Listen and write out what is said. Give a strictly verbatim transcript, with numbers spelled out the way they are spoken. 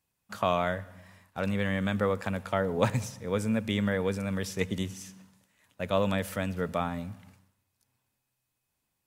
car. I don't even remember what kind of car it was. It wasn't a Beamer, it wasn't a Mercedes, like all of my friends were buying.